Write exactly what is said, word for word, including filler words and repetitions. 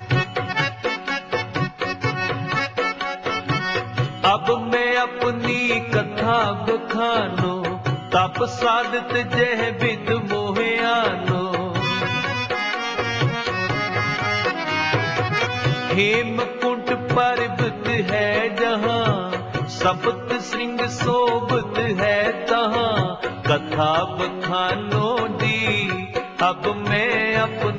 अब मैं अपनी कथा बखानो, तप साधत जह बिद मोहयानो। हेमकुंट पर्वत है जहां, सप्त श्रृंग शोभत है तहां। कथा बखानो दी अब मैं अपनी